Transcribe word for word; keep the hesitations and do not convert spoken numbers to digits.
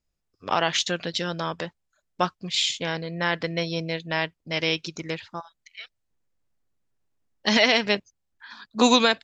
Araştırdı Cihan abi. Bakmış yani nerede ne yenir, ner nereye gidilir falan. Evet. Google Map.